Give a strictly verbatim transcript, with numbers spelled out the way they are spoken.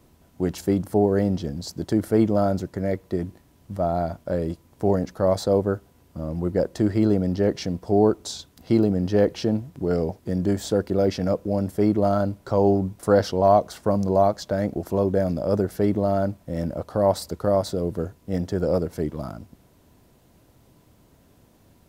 which feed four engines. The two feed lines are connected via a four inch crossover. Um, we've got two helium injection ports. Helium injection will induce circulation up one feed line. Cold, fresh LOX from the LOX tank will flow down the other feed line and across the crossover into the other feed line.